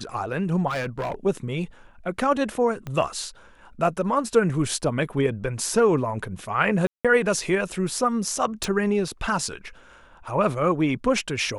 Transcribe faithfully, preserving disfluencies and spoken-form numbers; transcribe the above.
island, whom I had brought with me, accounted for it thus, that the monster in whose stomach we had been so long confined had carried us here through some subterraneous passage. However, we pushed ashore